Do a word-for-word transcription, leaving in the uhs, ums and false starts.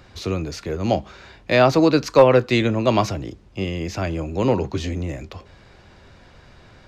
するんですけれども、えー、あそこで使われているのがまさにさんよんごのろくじゅうにねんと。